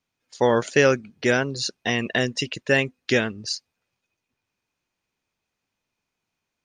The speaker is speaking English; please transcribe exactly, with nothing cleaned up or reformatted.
for field guns and anti-tank guns.